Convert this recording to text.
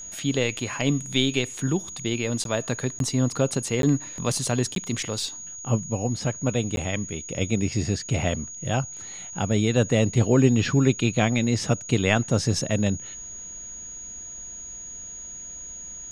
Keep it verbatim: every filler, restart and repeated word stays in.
viele Geheimwege, Fluchtwege und so weiter. Könnten Sie uns kurz erzählen, was es alles gibt im Schloss? Aber warum sagt man denn Geheimweg? Eigentlich ist es geheim, ja. Aber jeder, der in Tirol in die Schule gegangen ist, hat gelernt, dass es einen